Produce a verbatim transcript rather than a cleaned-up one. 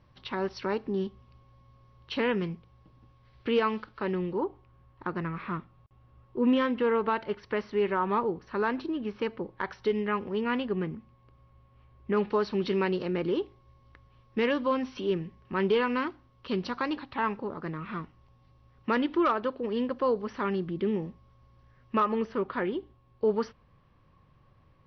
Charles Wright ni Chairman Priyank Kanungo aganang ha. Umiam Jorobat Expressway Rama o Salantini gisepo accident rang wingani gaman. Nongpo Songjinmani M L A Marylebone C M Manderang na kenchakani katarangko aganang ha. Manipur ado kung ingapa obosarni bidungo. Mamong Sorkari obos